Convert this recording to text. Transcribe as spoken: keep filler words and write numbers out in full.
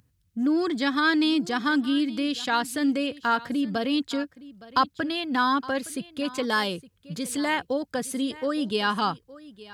नूरजहां ने जहांगीर दे शासन दे आखरी ब'रें च अपने नांऽ पर सिक्के चलाए जिसलै ओह् कसरी होई गेआ हा।